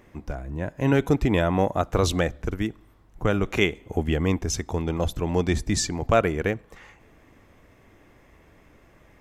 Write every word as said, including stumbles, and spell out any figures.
montagna e noi continuiamo a trasmettervi quello che, ovviamente secondo il nostro modestissimo parere,